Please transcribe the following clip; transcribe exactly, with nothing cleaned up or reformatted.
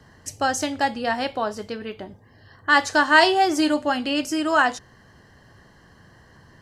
Percent का दिया है पॉजिटिव रिटर्न। आज का हाई है ज़ीरो पॉइंट एट ज़ीरो। आज